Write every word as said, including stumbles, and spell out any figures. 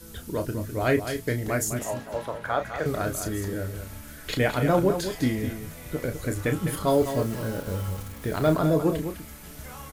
Robin Wright, werden die meisten auch House of Cards kennen, als die äh, Claire Underwood, die äh, Präsidentenfrau von äh, den anderen Underwood.